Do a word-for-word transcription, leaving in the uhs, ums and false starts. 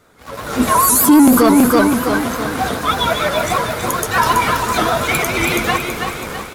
cinco, cinco.